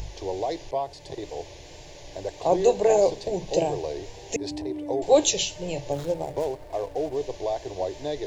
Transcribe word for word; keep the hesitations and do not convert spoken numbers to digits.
А доброе утро. Ты хочешь мне пожелать?